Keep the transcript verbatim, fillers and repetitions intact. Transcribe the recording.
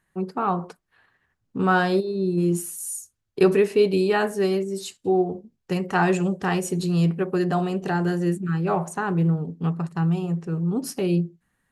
muito alto. Mas eu preferia, às vezes, tipo, tentar juntar esse dinheiro para poder dar uma entrada, às vezes, maior, sabe? No, no apartamento. Não sei.